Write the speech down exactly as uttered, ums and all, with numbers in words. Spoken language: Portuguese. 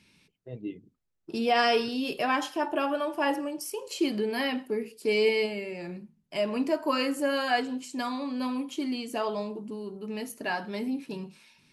Entendi. E aí, eu acho que a prova não faz muito sentido, né? Porque é muita coisa a gente não, não utiliza ao longo do, do mestrado, mas enfim.